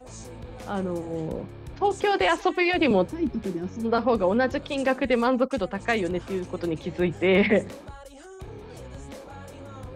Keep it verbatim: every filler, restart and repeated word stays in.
あの東京で遊ぶよりもタイとかで遊んだ方が同じ金額で満足度高いよねっていうことに気づいて